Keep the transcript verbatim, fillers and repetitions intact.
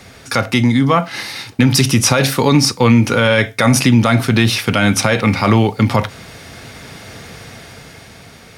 gerade gegenüber, nimmt sich die Zeit für uns und äh, ganz lieben Dank für dich, für deine Zeit und hallo im Podcast.